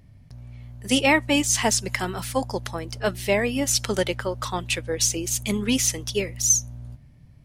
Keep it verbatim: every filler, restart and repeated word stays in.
The airbase has become a focal point of various political controversies in recent years.